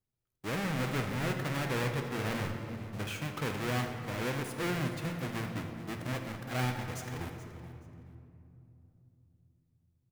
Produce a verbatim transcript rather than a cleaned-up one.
Wannan wajen ya yi kama da wata ƙorama da shukar ruwa ba wani tsauni can a gefe ko kuma ƙanƙara a daskare.